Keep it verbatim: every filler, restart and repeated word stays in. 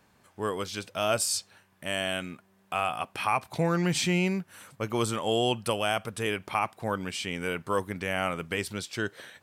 where it was just us and uh, a popcorn machine. Like it was an old dilapidated popcorn machine that had broken down in the basement. Church.